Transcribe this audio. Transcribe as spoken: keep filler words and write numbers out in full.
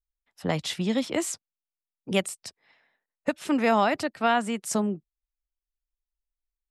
vielleicht schwierig ist. Jetzt hüpfen wir heute quasi zum